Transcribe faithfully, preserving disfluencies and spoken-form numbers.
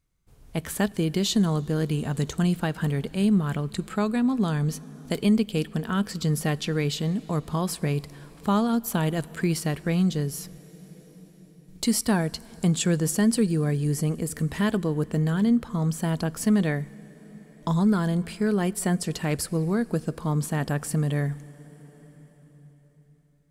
Accept the additional ability of the twenty-five hundred A model to program alarms that indicate when oxygen saturation or pulse rate fall outside of preset ranges. To start, ensure the sensor you are using is compatible with the Nonin PalmSat oximeter. All Nonin Pure Light sensor types will work with the PalmSat oximeter.